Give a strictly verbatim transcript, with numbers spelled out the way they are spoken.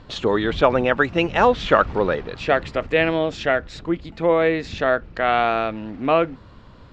store you're selling everything else shark related. Shark stuffed animals, shark squeaky toys, shark um, mug